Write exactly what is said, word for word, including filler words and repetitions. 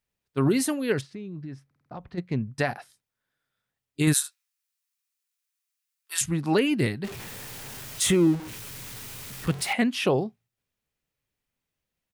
The reason we are seeing this uptick in death is, is related to potential